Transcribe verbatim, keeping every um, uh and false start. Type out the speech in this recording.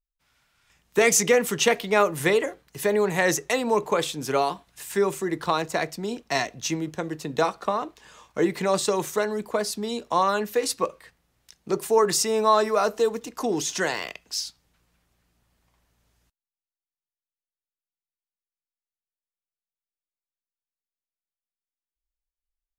Thanks again for checking out Vader. If anyone has any more questions at all, feel free to contact me at jimmy pemberton dot com, or you can also friend request me on Facebook. Look forward to seeing all you out there with your cool strings.